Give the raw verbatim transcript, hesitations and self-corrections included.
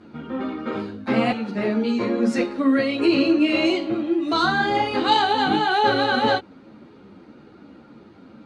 and their music ringing in my heart.